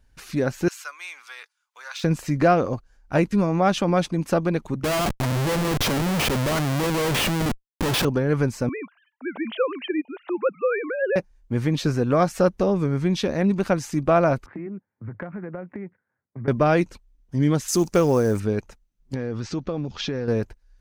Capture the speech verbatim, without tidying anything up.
יעשה סמים או יעשן סיגר, או... הייתי ממש ממש נמצא בנקודה הרבה מאוד שנים שבה אני לא רואה שום קשר בין לבין סמים. מבין שההורים שלי התנסו בדברים האלה, מבין שזה לא עשה טוב, ומבין שאין לי בכלל סיבה להתחיל, וככה גדלתי בבית עם אמא סופר אוהבת וסופר מוכשרת,